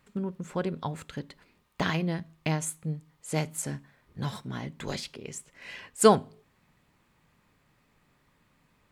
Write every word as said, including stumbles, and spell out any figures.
Minuten vor dem Auftritt deine ersten Sätze nochmal durchgehst. So,